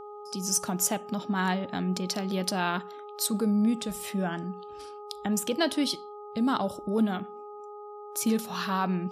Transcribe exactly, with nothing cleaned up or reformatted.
dieses Konzept nochmal ähm, detaillierter zu Gemüte führen. Ähm, es geht natürlich immer auch ohne Zielvorhaben,